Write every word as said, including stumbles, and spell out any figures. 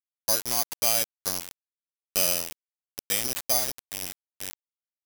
carbon monoxide from the Spanish side and